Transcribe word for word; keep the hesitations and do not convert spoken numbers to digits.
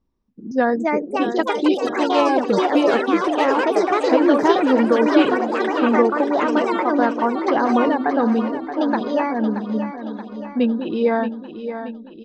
Dạ, Dạ, dạ, dạ, chắc chị cũng hay nghe kiểu kia ở phim Sinh Áo, thấy người khác dùng đồ chị, dùng đồ không áo mới hoặc là có những cái áo mới là bắt đầu mình mình cảm giác là mình mình mình bị, ờ,